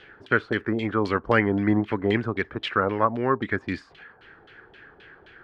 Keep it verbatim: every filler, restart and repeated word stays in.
especially if the Angels are playing in meaningful games, he'll get pitched around a lot more because he's